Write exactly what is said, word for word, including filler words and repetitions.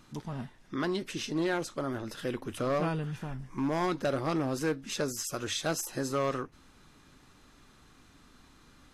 بکنن. من یه پیشینه عرض کنم حالت خیلی کوتاه. بله میفهمم. ما در حال حاضر بیش از صد و شصت هزار